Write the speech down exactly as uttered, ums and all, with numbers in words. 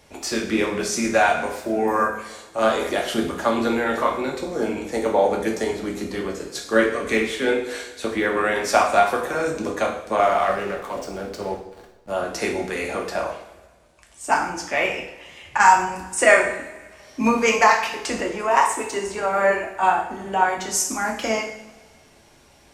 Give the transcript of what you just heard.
to be able to see that before uh, it actually becomes an Intercontinental, and think of all the good things we could do with it. It's a great location. So if you're ever in South Africa, look up uh, our Intercontinental uh, Table Bay Hotel. Sounds great. Um, so moving back to the U S, which is your uh, largest market,